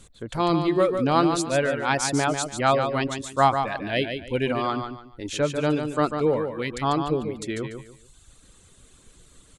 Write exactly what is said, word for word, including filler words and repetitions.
So Tom, he wrote the anonymous letter, and I smouthed the Jolly Rancher's frock that night, put it on, and shoved it under the front door, the way Tom told me to.